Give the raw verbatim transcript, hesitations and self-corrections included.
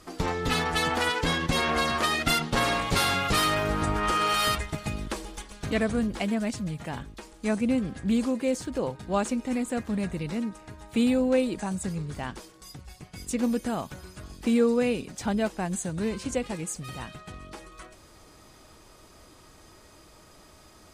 여러분 안녕하십니까? 여기는 미국의 수도 워싱턴에서 보내드리는 브이오에이 방송입니다. 지금부터 브이오에이 저녁 방송을 시작하겠습니다.